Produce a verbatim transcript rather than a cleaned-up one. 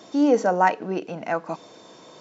He is a lightweight in alcohol.